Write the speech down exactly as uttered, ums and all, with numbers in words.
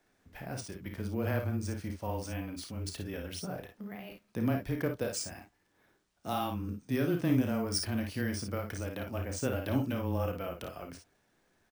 past it, because what happens if he falls in and swims to the other side? Right. They might pick up that scent. Um, the other thing that I was kind of curious about, because I don't, like I said, I don't know a lot about dogs.